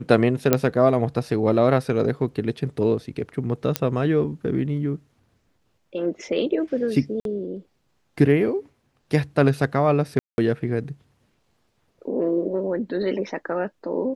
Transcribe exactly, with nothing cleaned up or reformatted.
También se la sacaba la mostaza igual, ahora se la dejo que le echen todo. Si ketchup, mostaza, mayo, pepinillo. ¿En serio? Pero Sí, sí. creo que hasta le sacaba la cebolla, fíjate. Oh, entonces le sacabas todo.